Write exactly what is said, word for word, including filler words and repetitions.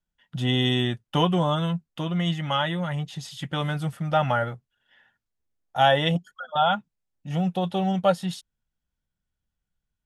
De todo ano, todo mês de maio, a gente assistir pelo menos um filme da Marvel. Aí a gente foi lá, juntou todo mundo pra assistir.